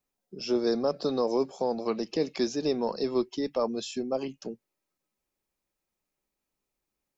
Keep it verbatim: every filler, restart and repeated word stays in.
Je vais maintenant reprendre les quelques éléments évoqués par Monsieur Mariton.